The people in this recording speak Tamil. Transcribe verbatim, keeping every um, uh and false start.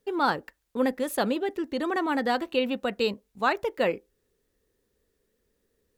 ஹே மார்க், உனக்கு சமீபத்தில் திருமணமானதாக கேள்விப்பட்டேன். வாழ்த்துக்கள்!